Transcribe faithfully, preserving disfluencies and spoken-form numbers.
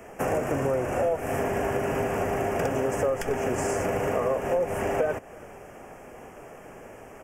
Engine going off, and the start switches are off. Back